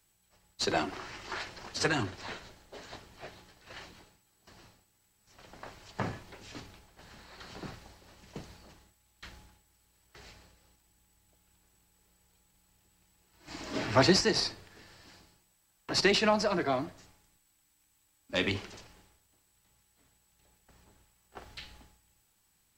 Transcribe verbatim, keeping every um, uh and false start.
Sit down. Sit down. What is this? A station on the underground? Maybe.